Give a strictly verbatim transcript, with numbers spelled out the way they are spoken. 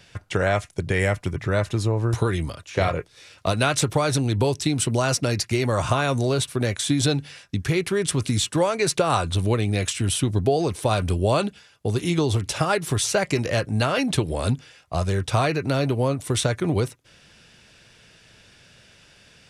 draft the day after the draft is over? Pretty much. Got yeah. it. Uh, not surprisingly, both teams from last night's game are high on the list for next season. The Patriots with the strongest odds of winning next year's Super Bowl at five to one. Well, the Eagles are tied for second at nine to one. Uh, they're tied at nine to one for second with